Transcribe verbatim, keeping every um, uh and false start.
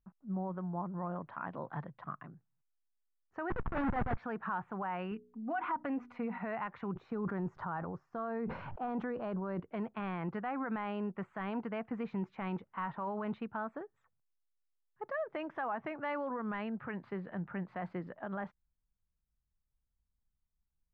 more than one royal title at a time. So when the Queen does actually pass away, what happens to her actual children's titles? So Andrew, Edward and Anne, do they remain the same? Do their positions change at all when she passes? I don't think so. I think they will remain princes and princesses unless